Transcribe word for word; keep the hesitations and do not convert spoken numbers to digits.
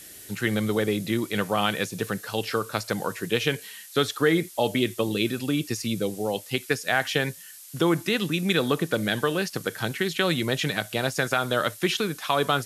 and treating them the way they do in Iran as a different culture, custom, or tradition. So it's great, albeit belatedly, to see the world take this action. Though it did lead me to look at the member list of the countries, Jill. You mentioned Afghanistan's on there. Officially, the Taliban's